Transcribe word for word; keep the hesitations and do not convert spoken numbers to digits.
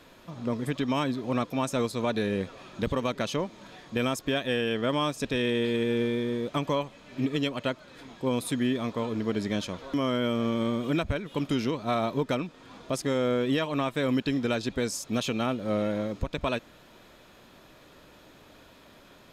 Donc effectivement, on a commencé à recevoir des, des provocations, des lance-pierres et vraiment c'était encore une énième attaque qu'on subit encore au niveau de Ziguinchor. Euh, un appel, comme toujours, à, au calme, parce que hier on a fait un meeting de la G P S nationale euh, porté par la